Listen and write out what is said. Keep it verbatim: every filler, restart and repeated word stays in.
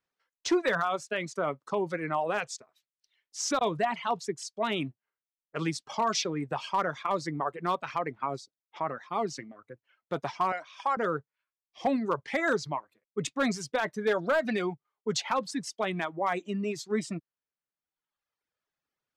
to their house thanks to COVID and all that stuff. So that helps explain, at least partially, the hotter housing market, not the housing house, hotter housing market, but the hot, hotter home repairs market, which brings us back to their revenue, which helps explain that why in these recent